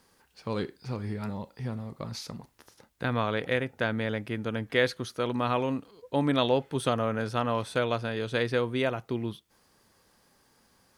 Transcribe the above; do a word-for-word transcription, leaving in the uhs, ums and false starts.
se oli, se oli hienoa, hienoa kanssa. Mutta... Tämä oli erittäin mielenkiintoinen keskustelu. Mä haluan omina loppusanoinen sanoa sellaisen, jos ei se ole vielä tullut